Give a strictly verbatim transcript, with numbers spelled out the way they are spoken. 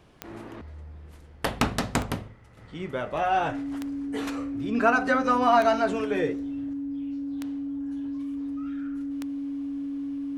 কি ব্যাপার, দিন খারাপ যাবে তো আমার কান্না শুনলে।